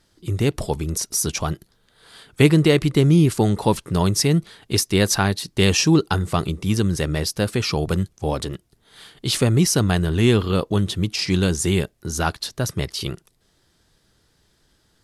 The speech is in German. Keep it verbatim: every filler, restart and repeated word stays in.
in der Provinz Sichuan. Wegen der Epidemie von Covid neunzehn ist derzeit der Schulanfang in diesem Semester verschoben worden. Ich vermisse meine Lehrer und Mitschüler sehr, sagt das Mädchen.